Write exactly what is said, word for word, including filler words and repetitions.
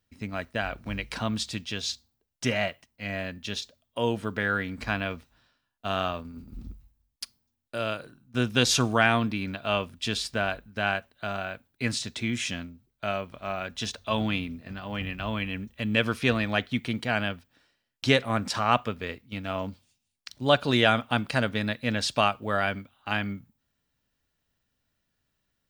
anything like that. When it comes to just debt and just overbearing kind of um, uh, the the surrounding of just that that uh, institution of uh, just owing and owing and owing and, and never feeling like you can kind of get on top of it, you know. Luckily, I'm I'm kind of in a in a spot where I'm I'm